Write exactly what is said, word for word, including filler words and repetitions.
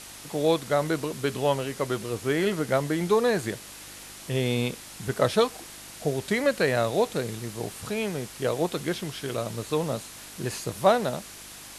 קורות גם בדרום אמריקה בברזיל וגם באינדונזיה. וכאשר קורטים את היערות האלה והופכים את יערות הגשם של האמזונס לסוואנה,